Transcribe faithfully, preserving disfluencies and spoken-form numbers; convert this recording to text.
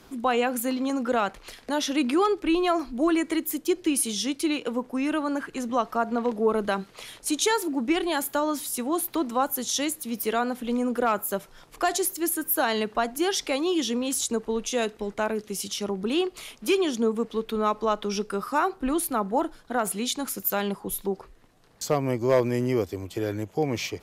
в боях за Ленинград. Наш регион принял более тридцати тысяч жителей, эвакуированных из блокадного города. Сейчас в губернии осталось всего сто двадцать шесть ветеранов-ленинградцев. В качестве социальной поддержки они ежемесячно получают полторы тысячи рублей, денежную выплату на оплату ЖКХ, плюс набор различных социальных услуг. Самое главное не в этой материальной помощи,